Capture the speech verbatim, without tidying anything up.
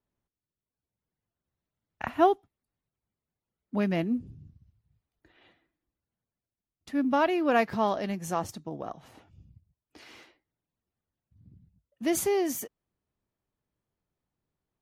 help women to embody what I call inexhaustible wealth. This is